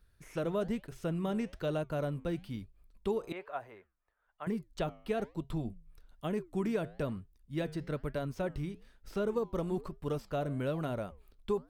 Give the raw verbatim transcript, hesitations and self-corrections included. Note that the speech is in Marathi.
सर्वाधिक सन्मानित कलाकारांपैकी तो एक आहे आणि चाक्यार कूथू आणि कुडियाट्टम या चित्रपटांसाठी सर्व प्रमुख पुरस्कार मिळवणारा तो